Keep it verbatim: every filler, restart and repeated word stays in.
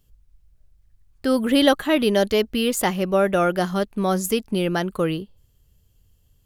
তুঘ্ৰীলখাৰ দিনতে পীৰ চাহেবৰ দৰগাহত মছজিদ নিৰ্মাণ কৰি